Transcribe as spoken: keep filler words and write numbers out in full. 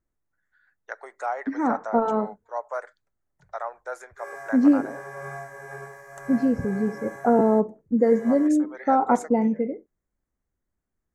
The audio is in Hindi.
या कोई गाइड मिल हाँ जाता जो अ, प्रॉपर अराउंड दस दिन का हम लोग प्लान जी बना रहे हैं, जी सर जी सर अ, दस तो आप दिन इसमें मेरी का हेल्प कर आप सकती प्लान हैं। करें।